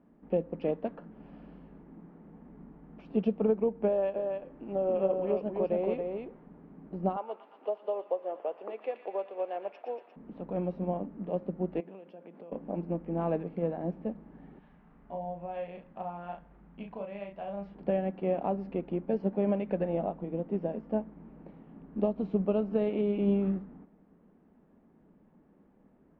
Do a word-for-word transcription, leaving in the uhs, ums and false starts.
pred početak. Što se tiče prve grupe u Južnoj Koreji, znamo, dosta dobro poznajemo protivnike, pogotovo Nemačku, sa kojima smo dosta puta igrali, čak i to famozno finale dve hiljade jedanaeste. Ovaj, a i Koreja i Tajland su te neke azijske ekipe sa kojima nikada nije lako igrati, zaista. Dosta su brze i, i